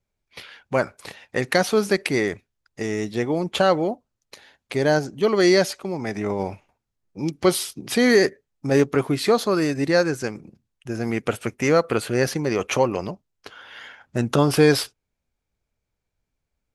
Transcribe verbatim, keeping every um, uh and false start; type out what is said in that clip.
Bueno, el caso es de que eh, llegó un chavo que era, yo lo veía así como medio, mm, pues sí, medio prejuicioso, di- diría desde, desde mi perspectiva, pero se veía así medio cholo, ¿no? Entonces,